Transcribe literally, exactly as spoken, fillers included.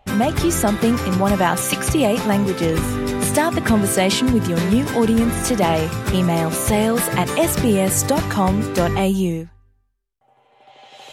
Make you something in one of our sixty-eight languages. Start the conversation with your new audience today. Email sales at s b s dot com dot a u.